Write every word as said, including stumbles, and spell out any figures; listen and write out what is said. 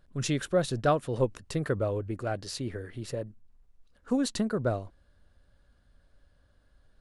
When she expressed a doubtful hope that Tinker Bell would be glad to see her, he said, "Who is Tinker Bell?"